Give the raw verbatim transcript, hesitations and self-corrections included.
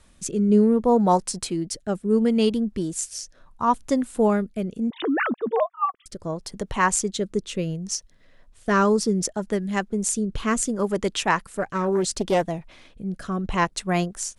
Innumerable multitudes of ruminating beasts often form an obstacle to the passage of the trains. Thousands of them have been seen passing over the track for hours together in compact ranks.